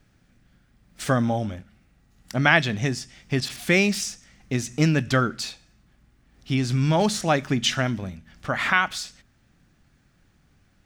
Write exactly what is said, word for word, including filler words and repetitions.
for a moment. Imagine his, his face is in the dirt. He is most likely trembling. Perhaps